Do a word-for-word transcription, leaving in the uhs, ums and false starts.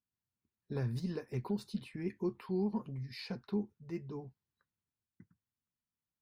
La ville est constituée autour du château d'Edo.